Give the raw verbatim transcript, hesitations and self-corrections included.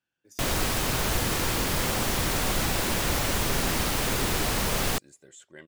This is their scrim.